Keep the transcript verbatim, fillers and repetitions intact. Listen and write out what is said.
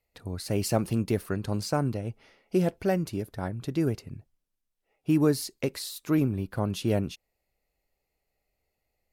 or say something different on Sunday, he had plenty of time to do it in. He was extremely conscientious.